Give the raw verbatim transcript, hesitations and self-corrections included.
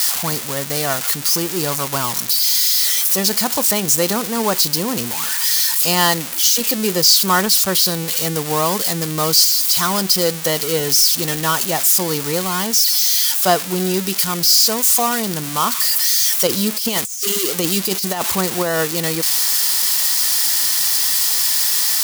point where they are completely overwhelmed. There's a couple things. They don't know what to do anymore. And she can be the smartest person in the world and the most talented that is, you know, not yet fully realized. But when you become so far in the muck that you can't see, that you get to that point where, you know, you're